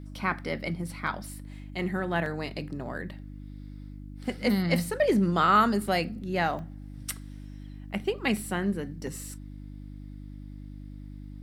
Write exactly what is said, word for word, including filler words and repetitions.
captive in his house, and her letter went ignored. If, mm. if somebody's mom is like, yo, I think my son's a dis